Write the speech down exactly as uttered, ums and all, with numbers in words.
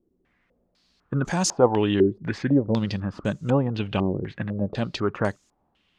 In the past several years, the city of Bloomington has spent millions of dollars in an attempt to attract